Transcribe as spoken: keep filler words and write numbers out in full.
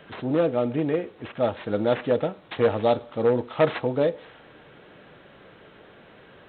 सोनिया गांधी ने इसका शिलान्यास किया था। छह हजार करोड़ खर्च हो गए।